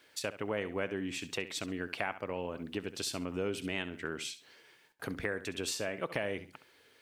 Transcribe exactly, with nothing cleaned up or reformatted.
stepped away, whether you should take some of your capital and give it to some of those managers compared to just saying, okay,